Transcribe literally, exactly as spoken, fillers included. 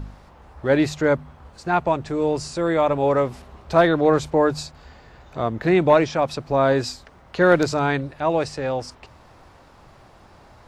Ready Strip, Snap-on Tools, Surrey Automotive, Tiger Motorsports, um, Canadian Body Shop Supplies, Cara Design, Alloy Sales.